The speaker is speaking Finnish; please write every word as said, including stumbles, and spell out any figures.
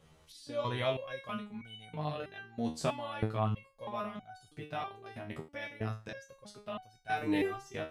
se oli ollut aika niinku minimaalinen, mutta samaan aikaan niinku kova rangaistus pitää olla ihan niinku periaatteesta, koska tää on tosi tärkeä asia.